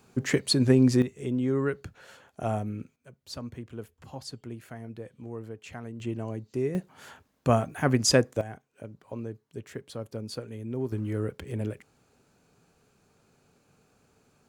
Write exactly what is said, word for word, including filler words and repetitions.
trips and things in, in Europe. Um, some people have possibly found it more of a challenging idea. But having said that, uh, on the, the trips I've done, certainly in Northern Europe, in electric